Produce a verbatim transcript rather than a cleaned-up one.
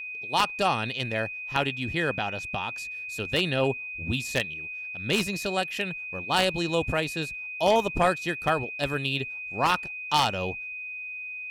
Locked On in their How Did You Hear About Us box, so they know we sent you. Amazing selection, reliably low prices, all the parts your car will ever need. rock auto